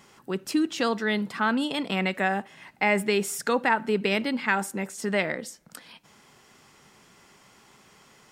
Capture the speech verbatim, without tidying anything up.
with two children, Tommy and Annika, as they scope out the abandoned house next to theirs.